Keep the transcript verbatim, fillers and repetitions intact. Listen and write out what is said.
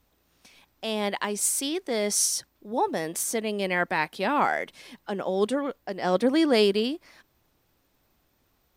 And I see this woman sitting in our backyard, an older, an elderly lady,